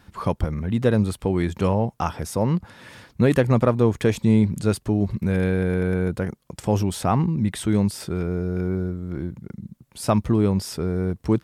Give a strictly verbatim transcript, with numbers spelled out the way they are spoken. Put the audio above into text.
Hopem. Liderem zespołu jest Joe Acheson. No i tak naprawdę wcześniej zespół yy, tak tworzył sam, miksując, yy, samplując yy, płyt,